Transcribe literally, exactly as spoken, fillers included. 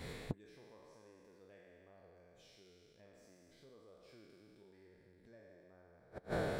Ugye sokak szerint ez a legjobb Marvel-es em cé u sorozat, sőt az utóbbi legjobb Marvel